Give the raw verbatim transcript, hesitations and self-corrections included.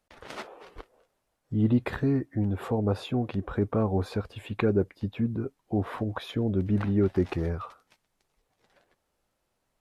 Il y crée une formation qui prépare au certificat d'aptitude aux fonctions de bibliothécaire.